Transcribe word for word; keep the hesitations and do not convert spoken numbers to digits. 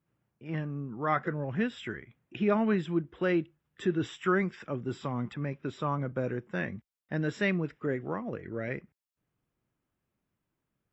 in rock and roll history. He always would play to the strength of the song to make the song a better thing. And the same with Gregg Rolie, right?